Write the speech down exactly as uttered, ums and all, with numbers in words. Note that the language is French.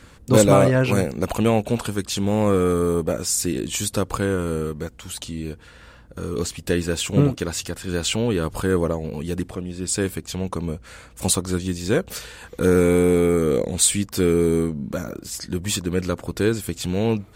dans bah, ce la, mariage. Ouais, la première rencontre, effectivement, euh, bah, c'est juste après euh, bah, tout ce qui est euh, hospitalisation, mmh. donc il y a la cicatrisation, et après, voilà, il y a des premiers essais, effectivement, comme François-Xavier disait. Euh, ensuite, euh, bah, le but, c'est de mettre de la prothèse, effectivement,